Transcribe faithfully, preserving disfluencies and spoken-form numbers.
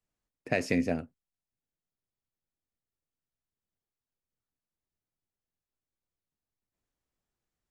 太形象了。